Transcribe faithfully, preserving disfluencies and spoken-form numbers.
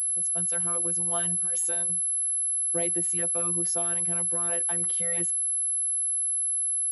and Spencer, how it was one person, right, the C F O who saw it and kind of brought it. I'm curious